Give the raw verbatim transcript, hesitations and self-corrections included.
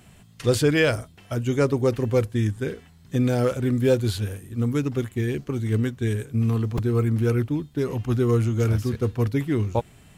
La Serie A ha giocato quattro partite e ne ha rinviate sei. Non vedo perché praticamente non le poteva rinviare tutte o poteva giocare eh tutte sì. a porte chiuse.